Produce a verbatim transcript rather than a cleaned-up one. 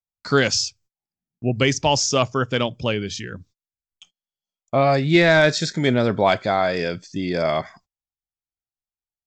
Chris, will baseball suffer if they don't play this year? Uh, yeah, it's just going to be another black eye of the uh,